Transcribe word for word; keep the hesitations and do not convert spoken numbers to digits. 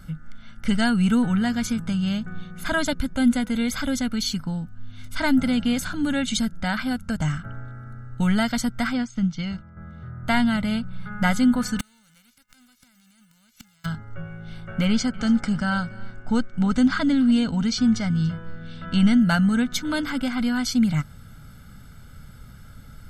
그가 위로 올라가실 때에 사로잡혔던 자들을 사로잡으시고 사람들에게 선물을 주셨다 하였도다. 올라가셨다 하였은즉 땅 아래 낮은 곳으로 내리셨던 것이 아니면 무엇이냐. 내리셨던 그가 곧 모든 하늘 위에 오르신 자니 이는 만물을 충만하게 하려 하심이라.